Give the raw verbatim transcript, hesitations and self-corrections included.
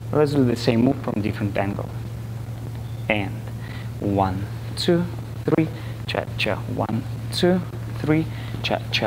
Let's do the same move from different angle. And one, two, three, cha-cha, one, two, three, cha-cha.